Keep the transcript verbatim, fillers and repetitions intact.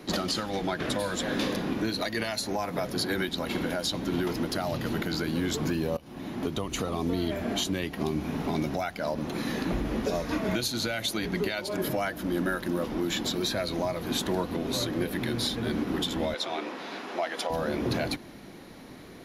He's done several of my guitars. This, I get asked a lot about this image, like if it has something to do with Metallica, because they used the uh, the Don't Tread on Me snake on, on the Black Album. Uh, this is actually the Gadsden flag from the American Revolution, so this has a lot of historical significance, and, which is why it's on my guitar and tattoo.